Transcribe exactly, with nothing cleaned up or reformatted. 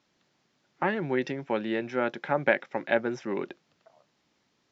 I Am waiting For Leandra to Come Back from Evans Road